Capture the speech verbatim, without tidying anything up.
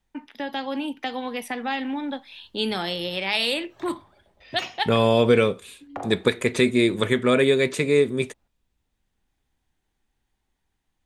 protagonista, como que salvaba el mundo, y no era él, po. No, pero después caché que, por ejemplo, ahora yo caché que míster